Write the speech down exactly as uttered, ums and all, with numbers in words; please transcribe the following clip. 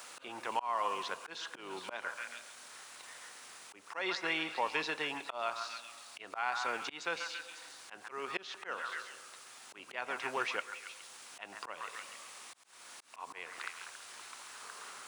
making tomorrows at this school better. We praise thee for visiting us in thy Son Jesus, and through his Spirit we gather to worship and pray. Amen.